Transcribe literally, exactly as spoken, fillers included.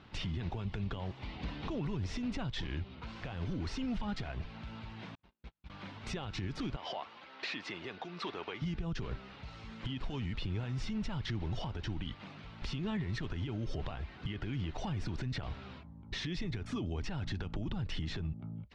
体验观登高，共论新价值，感悟新发展。价值最大化是检验工作的唯一标准。依托于平安新价值文化的助力，平安人寿的业务伙伴也得以快速增长，实现着自我价值的不断提升。